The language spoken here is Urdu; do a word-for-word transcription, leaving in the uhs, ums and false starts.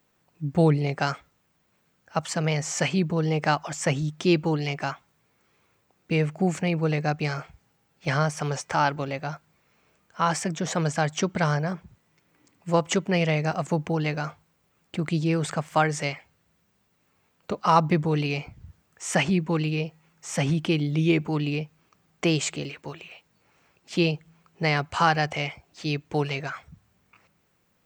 بولنے کا، اب سمے ہے صحیح بولنے کا اور صحیح کے بولنے کا۔ بیوقوف نہیں بولے گا اب یہاں یہاں سمجھدار بولے گا۔ آج تک جو سمجھدار چپ رہا نا، وہ اب چپ نہیں رہے گا، اب وہ بولے گا، کیونکہ یہ اس کا فرض ہے۔ تو آپ بھی بولیے، صحیح بولیے، صحیح کے لیے بولیے، دیش کے لیے بولیے۔ یہ نیا بھارت ہے، یہ بولے گا۔